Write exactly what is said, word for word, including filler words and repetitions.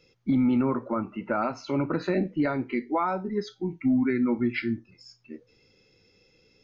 In minor quantità sono presenti anche quadri e sculture novecentesche.